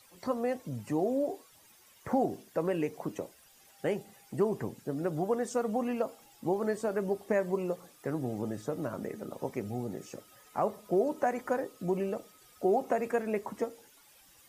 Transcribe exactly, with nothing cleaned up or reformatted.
प्रथमे जोठू तुम लिखुच नहीं जोठू भुवनेश्वर बुलिल भुवनेश्वर रे बुक फेयर बुलिल तेणु भुवनेश्वर ना देदेल ओके भुवनेश्वर आउ कौ तारिख रे बुलिल कौ तारिख रे लिखुच